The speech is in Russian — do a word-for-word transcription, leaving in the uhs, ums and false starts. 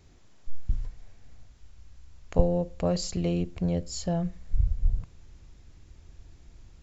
попа слипнется